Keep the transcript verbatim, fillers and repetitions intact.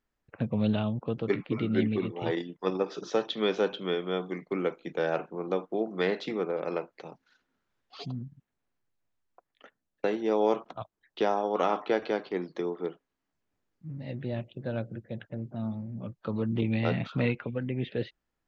देखने को मिला हमको तो टिकट बिल्कुल ही नहीं बिल्कुल मिली थी। भाई, मतलब स- सच में सच में मैं बिल्कुल लकी था यार, मतलब वो मैच ही बड़ा अलग था। हम्म। सही है। और अब क्या, और आप क्या क्या खेलते हो फिर? मैं भी आपकी तरह क्रिकेट खेलता हूँ और कबड्डी में, अच्छा। मेरी कबड्डी भी